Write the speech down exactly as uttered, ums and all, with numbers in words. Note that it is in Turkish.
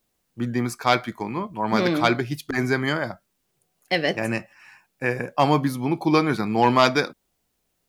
bildiğimiz kalp ikonu normalde hmm. kalbe hiç benzemiyor ya. Evet. Yani e, ama biz bunu kullanıyoruz. Yani normalde